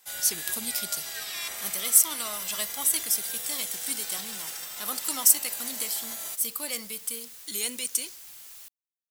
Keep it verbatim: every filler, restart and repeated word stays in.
C'est le premier critère. Intéressant, Laure. J'aurais pensé que ce critère était plus déterminant. Avant de commencer ta chronique, Delphine, c'est quoi les N B T? Les N B T?